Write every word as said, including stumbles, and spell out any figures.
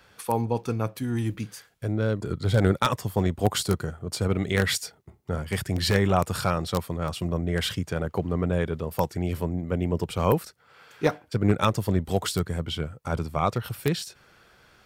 van wat de natuur je biedt. En uh, er zijn nu een aantal van die brokstukken. Want ze hebben hem eerst nou, richting zee laten gaan. Zo van, nou, als we hem dan neerschieten en hij komt naar beneden, dan valt hij in ieder geval bij niemand op zijn hoofd. Ja. Ze hebben nu een aantal van die brokstukken hebben ze uit het water gevist.